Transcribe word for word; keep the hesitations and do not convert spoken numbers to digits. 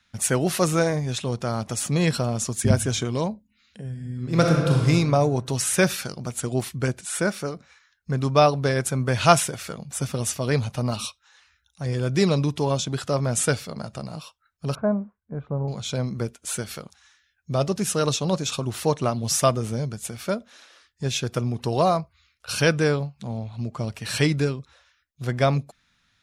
הצירוף הזה, יש לו את התסמיך, האסוציאציה שלו. אם אתם תוהים מהו אותו ספר בצירוף בית ספר, מדובר בעצם בהספר, ספר הספרים, התנ"ך. הילדים למדו תורה שבכתב מהספר, מהתנ"ך, ולכן יש לנו השם בית ספר. בעדות ישראל השונות יש חלופות למוסד הזה, בית ספר. יש תלמוד תורה, חדר, או המוכר כחיידר, וגם